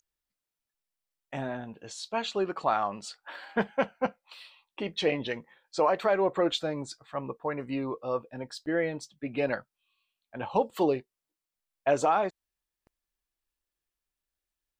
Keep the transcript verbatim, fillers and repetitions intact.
and especially the clowns keep changing. So I try to approach things from the point of view of an experienced beginner. And hopefully, as I